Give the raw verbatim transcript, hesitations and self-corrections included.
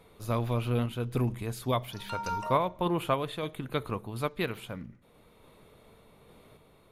Zauważyłem, że drugie, słabsze światełko poruszało się o kilka kroków za pierwszym.